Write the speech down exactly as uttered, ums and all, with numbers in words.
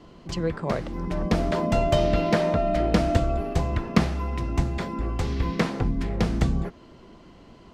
to record.